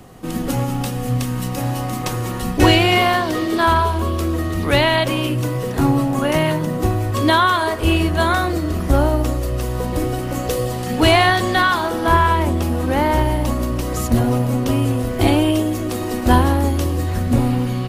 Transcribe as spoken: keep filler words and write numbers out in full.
We're not ready, no, we're not even close. We're not like red snow, we ain't like moon.